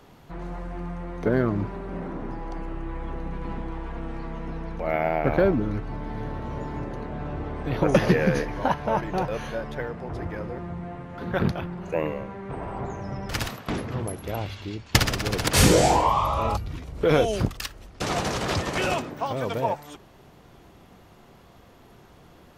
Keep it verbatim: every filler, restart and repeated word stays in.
Damn. Wow. Okay then. Okay. Are we up that terrible together? Damn. Oh my gosh, dude. Oh, oh. Oh, man.